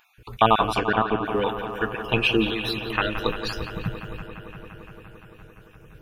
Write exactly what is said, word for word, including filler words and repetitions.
bombs around the world for potential use in conflicts.